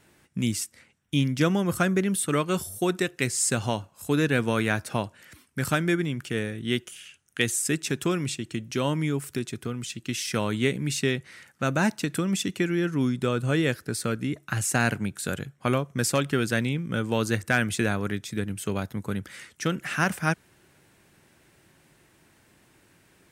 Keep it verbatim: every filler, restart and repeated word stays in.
نیست. اینجا ما میخوایم بریم سراغ خود قصه ها، خود روایت ها. میخوایم ببینیم که یک قصه چطور میشه که جا میفته، چطور میشه که شایع میشه و بعد چطور میشه که روی رویدادهای اقتصادی اثر میگذاره. حالا مثال که بزنیم واضح‌تر میشه درباره چی داریم صحبت میکنیم، چون حرف حرف